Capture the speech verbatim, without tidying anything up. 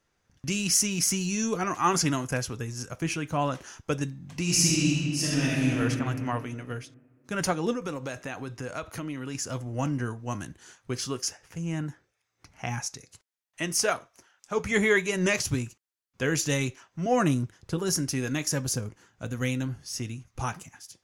D C C U, I don't honestly know if that's what they officially call it, but the D C Cinematic Universe, kind of like the Marvel Universe. I'm going to talk a little bit about that with the upcoming release of Wonder Woman, which looks fantastic. And so, hope you're here again next week, Thursday morning, to listen to the next episode of the Random City Podcast.